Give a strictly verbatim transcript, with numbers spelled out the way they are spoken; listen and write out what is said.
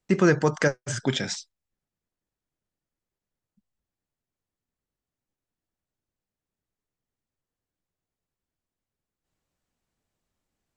Tipo de podcast escuchas?